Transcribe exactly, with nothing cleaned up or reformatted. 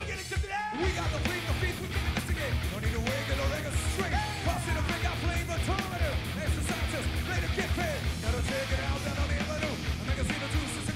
We got the beat, the beat, we're investigate. No need to wait, que lo dejes straight. Crossing the finger, flame the tormentor. Exercises, play the kid fit. Gotta take it out, down on the avenue. I'm making a scene of two.